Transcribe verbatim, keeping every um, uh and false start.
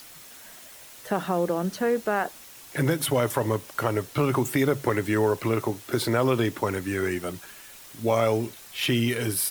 to hold on to. But and that's why, from a kind of political theatre point of view or a political personality point of view even, while she is